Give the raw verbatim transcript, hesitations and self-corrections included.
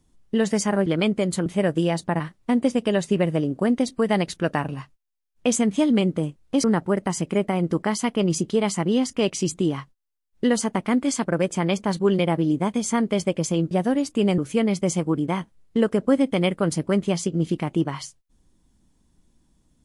Los desarrollamenten son cero días para, antes de que los ciberdelincuentes puedan explotarla. Esencialmente, es una puerta secreta en tu casa que ni siquiera sabías que existía. Los atacantes aprovechan estas vulnerabilidades antes de que se empleadores tienen soluciones de seguridad, lo que puede tener consecuencias significativas.